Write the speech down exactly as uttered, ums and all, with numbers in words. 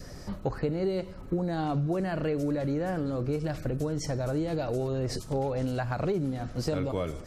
o genere una buena regularidad en lo que es la frecuencia cardíaca o, de, o en las arritmias, ¿no es cierto? Tal cual.